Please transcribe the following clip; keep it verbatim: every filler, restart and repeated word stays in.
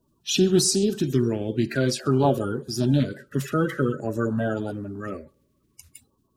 She received the role because her lover, Zanuck, preferred her over Marilyn Monroe.